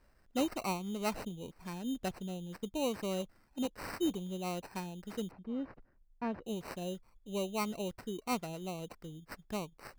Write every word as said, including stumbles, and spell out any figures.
Later on, the Russian wolfhound, better known as the Borzoi, an exceedingly large hound, was introduced, as also were one or two other large breeds of dogs.